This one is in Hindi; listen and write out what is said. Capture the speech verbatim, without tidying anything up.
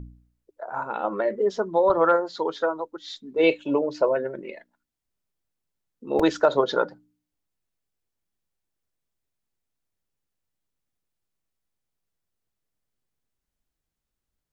हाँ, मैं भी सब बोर हो रहा था, सोच रहा था कुछ देख लूं, समझ में नहीं आया। मूवीज का सोच रहा था।